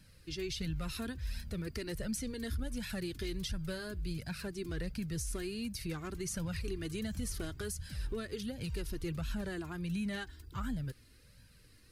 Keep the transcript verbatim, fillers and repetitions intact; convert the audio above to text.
جيش البحر تمكنت أمس من إخماد حريق شب بأحد مراكب الصيد في عرض سواحل مدينة صفاقس وإجلاء كافة البحارة العاملين على